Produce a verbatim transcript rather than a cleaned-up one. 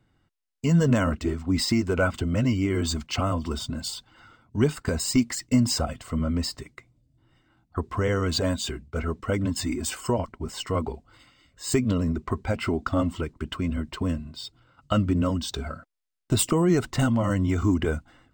In the narrative, we see that after many years of childlessness, Rivka seeks insight from a mystic. Her prayer is answered, but her pregnancy is fraught with struggle, signaling the perpetual conflict between her twins, unbeknownst to her. The story of Tamar and Yehuda